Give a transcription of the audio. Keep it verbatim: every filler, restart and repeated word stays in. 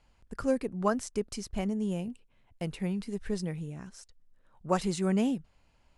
The clerk at once dipped his pen in the ink, and turning to the prisoner he asked, "What is your name?"